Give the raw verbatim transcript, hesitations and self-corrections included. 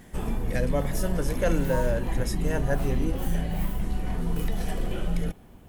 يعني ما بحس المزيكا ال- الكلاسيكية الهادية دي